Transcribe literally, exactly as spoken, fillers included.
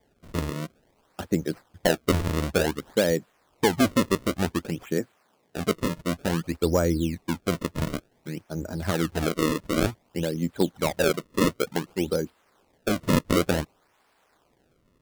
I think as David said, so this is a significant shift, and potentially changes the way we see sympathy and, and how we deliver it to them. You know, you talked about all the things that makes all those